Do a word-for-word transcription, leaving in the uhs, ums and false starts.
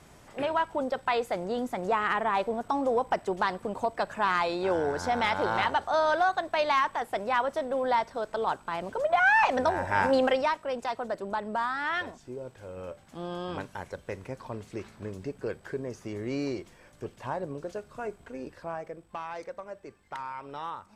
ไม่ว่าคุณจะไปสัญญิงสัญญาอะไรคุณก็ต้องรู้ว่าปัจจุบันคุณคบกับใครอยู่ใช่ไหมถึงแม้แบบเออเลิกกันไปแล้วแต่สัญญาว่าจะดูแลเธอตลอดไปมันก็ไม่ได้มันต้องมีมารยาทเกรงใจคนปัจจุบันบ้างเชื่อเธอมันอาจจะเป็นแค่คอน ฟลิกต์ หนึ่งที่เกิดขึ้นในซีรีส์สุดท้ายเดี๋ยวมันก็จะค่อยคลี่คลายกันไปก็ต้องให้ติดตามเนาะ